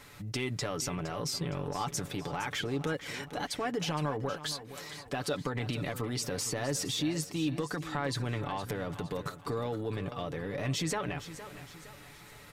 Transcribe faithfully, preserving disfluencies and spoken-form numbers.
did tell someone else, you know, lots of people actually, but that's why the genre works. That's what Bernardine Evaristo says. She's the Booker Prize winning author of the book Girl, Woman, Other, and she's out now.